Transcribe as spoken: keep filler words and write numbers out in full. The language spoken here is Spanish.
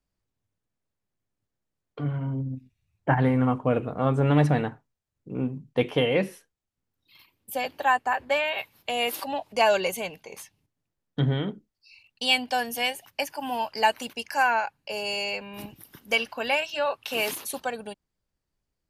Mm, dale, no me acuerdo. O sea, no me suena. Mm, ¿De qué es? Se trata de, es como de adolescentes. Ujú. Y entonces es como la típica em, del colegio que es súper gruñona.